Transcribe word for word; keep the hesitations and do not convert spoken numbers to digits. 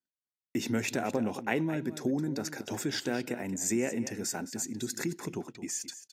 Ich möchte aber noch einmal betonen, dass Kartoffelstärke ein sehr interessantes Industrieprodukt ist.